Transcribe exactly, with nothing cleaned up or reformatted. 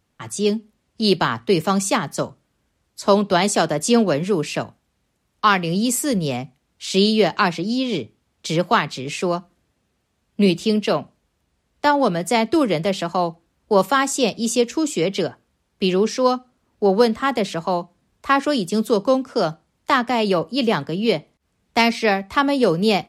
大经亦把对方吓走，从短小的经文入手。二零一四年十一月二十一日，直话直说。女听众，当我们在渡人的时候，我发现一些初学者，比如说我问他的时候，他说已经做功课，大概有一两个月，但是他们有念